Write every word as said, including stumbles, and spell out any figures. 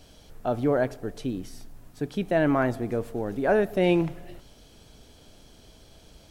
of your expertise. So keep that in mind as we go forward. The other thing